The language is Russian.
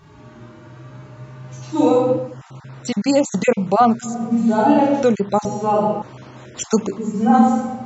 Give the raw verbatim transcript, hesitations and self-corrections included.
Что? Тебе Сбербанк то ли послал, чтобы